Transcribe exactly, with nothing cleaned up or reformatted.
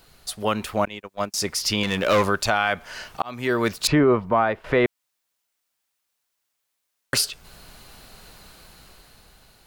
It's one twenty to one sixteen in overtime. I'm here with two of my favorite. First,